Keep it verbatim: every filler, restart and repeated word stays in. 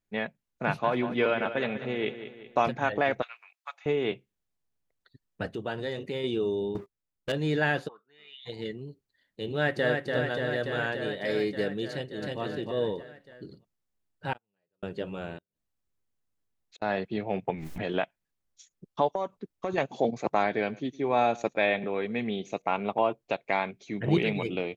เนี่ยขนาดเขาอายุเยอะนะก็ยังเท่ตอนใช่ภาคแรกตอนนั้นก็เท่ปัจจุบันก็ยังเท่อยู่แล้วนี่ล่าสุดนี่เห็นเห็นว่าจะกำลังจะมานี่ไอ The Mission Impossible ภาคกำลังจะมาใช่พี่หงผมเห็นแหละเขาก็ก็ยังคงสไตล์เดิมที่ที่ว่าแสดงโดยไม่มีสตันท์แล้วก็จัดการคิวบูเองหมดเลย